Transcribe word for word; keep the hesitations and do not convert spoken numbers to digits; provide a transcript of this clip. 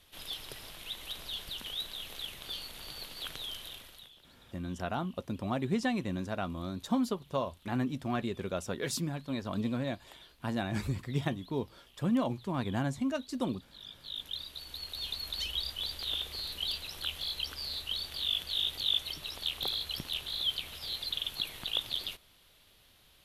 되는 사람, 어떤 동아리 회장이 되는 사람은 처음서부터 나는 이 동아리에 들어가서 열심히 활동해서 언젠가 회장 하잖아요. 근데 그게 아니고 전혀 엉뚱하게 나는 생각지도 못.